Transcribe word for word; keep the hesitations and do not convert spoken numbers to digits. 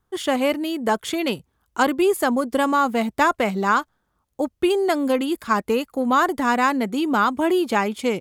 શહેરની દક્ષિણે અરબી સમુદ્રમાં વહેતા પહેલા ઉપ્પીનંગડી ખાતે કુમારધારા નદીમાં ભળી જાય છે.